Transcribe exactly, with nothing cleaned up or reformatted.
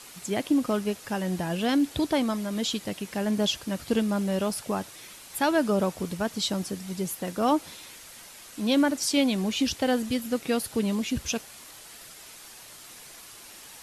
z jakimkolwiek kalendarzem. Tutaj mam na myśli taki kalendarz, na którym mamy rozkład całego roku dwa tysiące dwudziestego. Nie martw się, nie musisz teraz biec do kiosku, nie musisz przekonać